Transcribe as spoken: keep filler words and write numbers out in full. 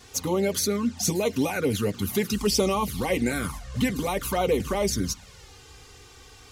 It's going up soon? Select ladders are up to fifty percent off right now. Get Black Friday prices